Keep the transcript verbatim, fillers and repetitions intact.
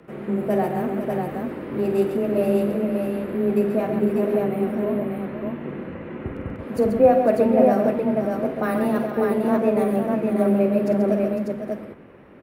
निकल आता निकल आता ये देखिए मैं ये देखिए आप दिखा मैं आपको जब भी आप कटिंग लगाओ कटिंग लगाओ तो पानी आपको पानी देना है देना में जब तक जब तक